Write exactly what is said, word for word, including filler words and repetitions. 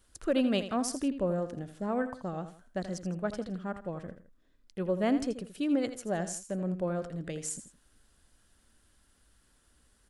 Pudding may also be boiled in a floured cloth that has been wetted in hot water. It will then take a few minutes less than when boiled in a basin.